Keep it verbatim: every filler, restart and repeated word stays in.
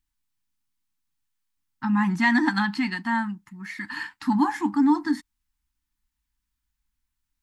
啊妈，你竟然能想到这个，但不是土拨鼠，更多的